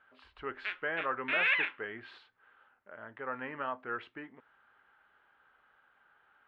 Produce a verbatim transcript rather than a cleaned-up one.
to expand our domestic base and get our name out there, speak